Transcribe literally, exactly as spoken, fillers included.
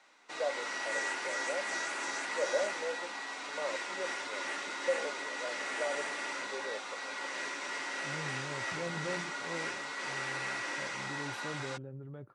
ilave parametrler ya da mevcut maaşı yetmiyor. İşte oluyor. Yani ilave bir düzeyde yapmak. Yani ben o e, bireysel değerlendirme